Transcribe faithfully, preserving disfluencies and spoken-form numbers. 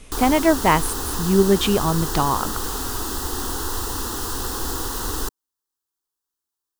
Senator Vest's eulogy on the dog.